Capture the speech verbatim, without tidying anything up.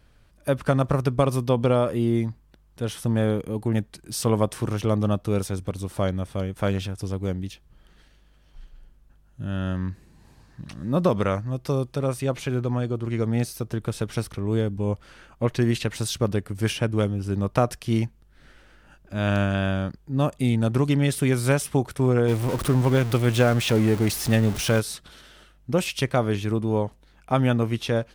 Epka naprawdę bardzo dobra i też w sumie ogólnie solowa twórczość Landona Tuersa jest bardzo fajna, faj, fajnie się w to zagłębić. Um, no dobra, no to teraz ja przejdę do mojego drugiego miejsca, tylko sobie przeskroluję, bo oczywiście przez przypadek wyszedłem z notatki. E, no i na drugim miejscu jest zespół, który, o którym w ogóle dowiedziałem się o jego istnieniu przez dość ciekawe źródło, a mianowicie